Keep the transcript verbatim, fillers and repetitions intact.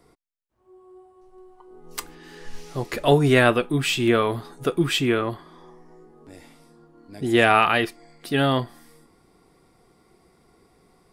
Okay. Oh yeah, the Ushio. The Ushio. Yeah, I... You know...